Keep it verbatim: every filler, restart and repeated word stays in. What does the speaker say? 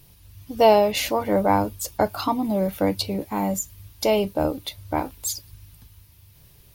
The shorter routes are commonly referred to as day boat routes.